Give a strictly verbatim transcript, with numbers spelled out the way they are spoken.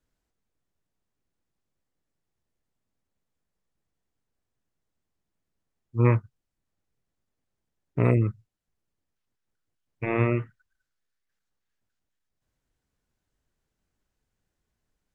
Hmm, hmm, hmm.